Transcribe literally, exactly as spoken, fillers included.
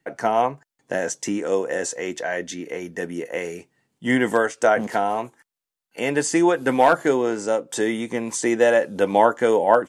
dot com. That's T O S H I G A W A, universe dot com. And to see what DeMarco is up to, you can see that at DeMarco Art